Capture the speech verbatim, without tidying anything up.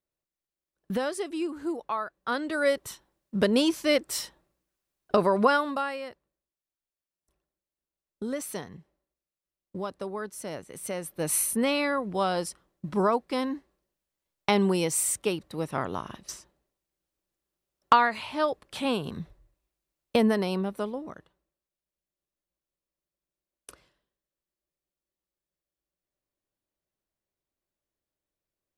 Those of you who are under it, beneath it, overwhelmed by it, listen what the word says. It says the snare was broken and we escaped with our lives. Our help came in the name of the Lord.